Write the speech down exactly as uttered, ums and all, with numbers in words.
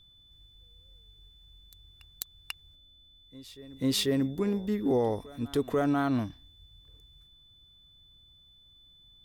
Nhyiren bun bi wɔ ntokura no ano.